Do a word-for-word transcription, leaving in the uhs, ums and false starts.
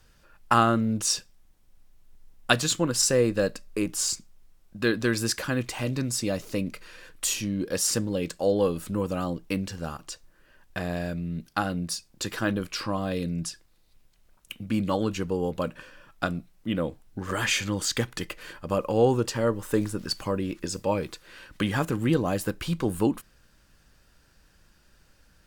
And I just want to say that it's there. There's this kind of tendency, I think, to assimilate all of Northern Ireland into that, um, and to kind of try and be knowledgeable about, and you know, rational skeptic about all the terrible things that this party is about. But you have to realize that people vote.